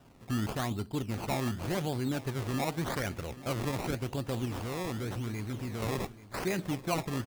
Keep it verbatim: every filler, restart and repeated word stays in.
Comissão de Coordenação e Desenvolvimento Regional do Centro. A região centro contabilizou, em dois mil e vinte e dois, cento e quatro